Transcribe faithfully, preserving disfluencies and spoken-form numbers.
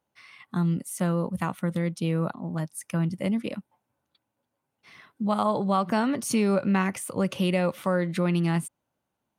Um, so without further ado, let's go into the interview. Well, welcome to Max Lucado for joining us.